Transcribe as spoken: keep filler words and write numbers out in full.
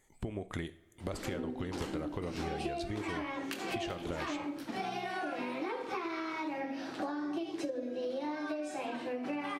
Pumukli, Bastiano Coimbra della Colonia Jasmino, Kis András.